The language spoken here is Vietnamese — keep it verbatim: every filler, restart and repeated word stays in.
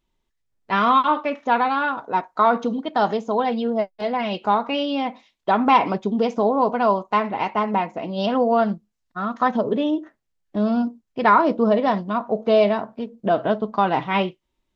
Đó, cái cho đó, đó là coi trúng cái tờ vé số là như thế này, có cái đón bạn mà trúng vé số rồi bắt đầu tan rã tan bàn xẻ nghé luôn. Đó, coi thử đi. Ừ, cái đó thì tôi thấy là nó ok đó, cái đợt đó tôi coi là hay.